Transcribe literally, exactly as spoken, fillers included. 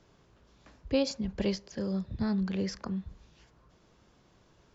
песня присцилла на английском